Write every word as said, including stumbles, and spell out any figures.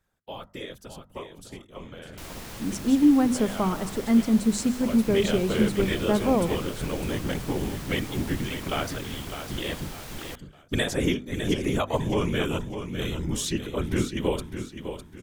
He's even went so far as to enter into secret negotiations with Lavrov. Men altså helt, helt det her område med, med musik og lyd i vores